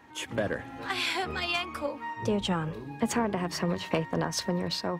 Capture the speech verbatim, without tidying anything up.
Much better. I hurt my ankle. Dear John, it's hard to have so much faith in us when you're so